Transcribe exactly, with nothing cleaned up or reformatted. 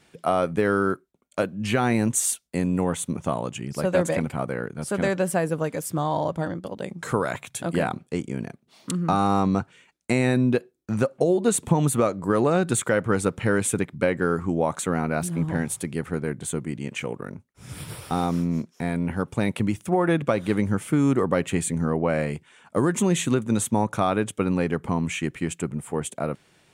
Uh, they're uh, giants in Norse mythology. Like so that's big. kind of how they're. That's so they're of, the size of like a small apartment building. Correct. Okay. Yeah, eight unit. Mm-hmm. Um, and the oldest poems about Grilla describe her as a parasitic beggar who walks around asking no. parents to give her their disobedient children. Um, and her plan can be thwarted by giving her food or by chasing her away. Originally, she lived in a small cottage, but in later poems, she appears to have been forced out of